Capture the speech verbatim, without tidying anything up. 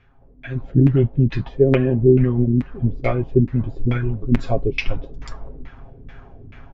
Ein Flügel bietet Ferienwohnungen, im Saal finden bisweilen Konzerte statt.